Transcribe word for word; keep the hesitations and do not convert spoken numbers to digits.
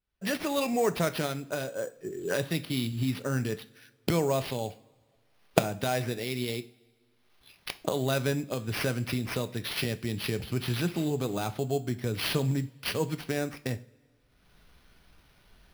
Just a little more touch on, uh, I think he, he's earned it. Bill Russell uh, dies at eighty-eight. eleven of the seventeen Celtics championships, which is just a little bit laughable because so many Celtics fans, eh,